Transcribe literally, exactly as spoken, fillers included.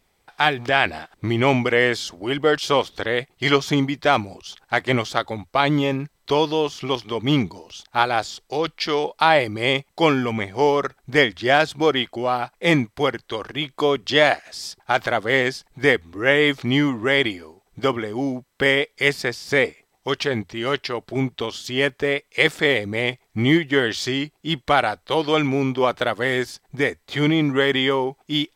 Aldana. Mi nombre es Wilbert Sostre y los invitamos a que nos acompañen todos los domingos a las ocho a eme con lo mejor del jazz boricua en Puerto Rico Jazz a través de Brave New Radio W P S C ochenta y ocho punto siete F M New Jersey y para todo el mundo a través de Tuning Radio y